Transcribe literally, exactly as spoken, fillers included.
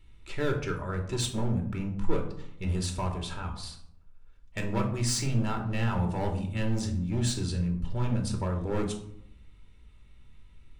character are at this moment being put in his Father's house. And what we see not now of all the ends and uses and employments of our Lord's